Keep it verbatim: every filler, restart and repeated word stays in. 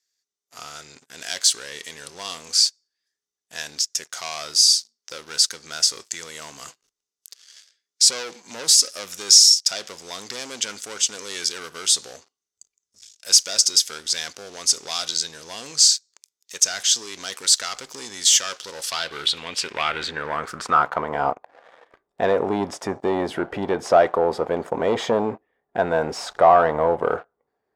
on an X-ray in your lungs and to cause the risk of mesothelioma. So most of this type of lung damage, unfortunately, is irreversible. Asbestos, for example, once it lodges in your lungs, it's actually microscopically these sharp little fibers, and once it lodges in your lungs, it's not coming out. And it leads to these repeated cycles of inflammation and then scarring over.